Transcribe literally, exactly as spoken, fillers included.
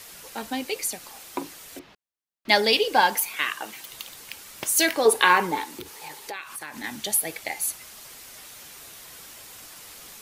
of my big circle. Now, ladybugs have circles on them. They have dots on them, just like this.